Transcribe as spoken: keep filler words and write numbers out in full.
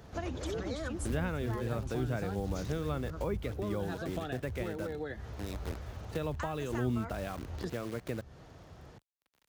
Sehän on just sellaista ysärihuumaa ja se on sellainen oikeesti joulufiilis. Ne tekee niitä. Siellä on paljon lunta ja siellä on kaikkea